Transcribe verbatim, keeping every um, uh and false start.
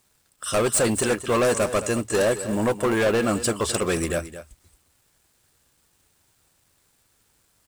Jabetza intelektuala eta patenteak monopolioaren antzeko zerbait dira.